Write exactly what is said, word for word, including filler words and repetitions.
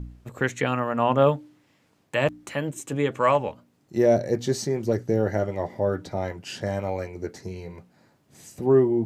of Cristiano Ronaldo, that tends to be a problem. Yeah, it just seems like they're having a hard time channeling the team through